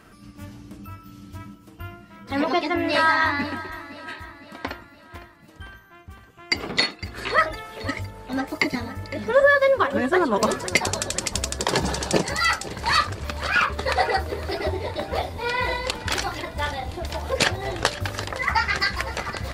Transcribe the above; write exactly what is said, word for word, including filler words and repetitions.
잘 먹겠습니다. 엄마 포크잖아. 풀어줘야 되는 거 아니야? 왜 먹어?